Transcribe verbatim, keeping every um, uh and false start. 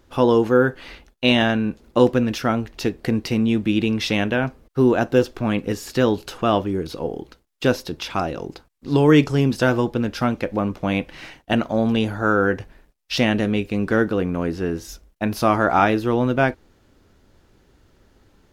pull over and open the trunk to continue beating Shanda, who at this point is still twelve years old, just a child. Lori claims to have opened the trunk at one point and only heard Shanda making gurgling noises and saw her eyes roll in the back.